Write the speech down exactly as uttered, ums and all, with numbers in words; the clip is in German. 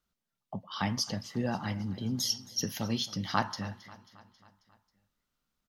Ob Heinz dafür einen Dienst zu verrichten hatte.